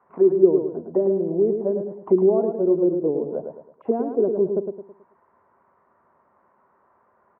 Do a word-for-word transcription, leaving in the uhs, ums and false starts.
Frisione, Danny Whitten che muore per overdose. C'è anche la consapevolezza